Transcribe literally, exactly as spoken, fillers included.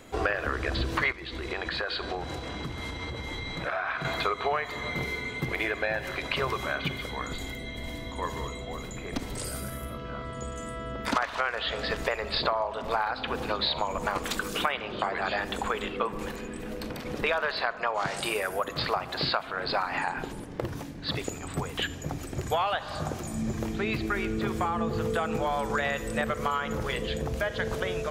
manner against a previously inaccessible... Ah, to the point, we need a man who can kill the bastards for us. Corvo is more than capable of that. My furnishings have been installed at last with no small amount of complaining by that antiquated boatman. The others have no idea what it's like to suffer as I have. Speaking of which... Wallace, please breathe two bottles of Dunwall Red, never mind which. Fetch a clean...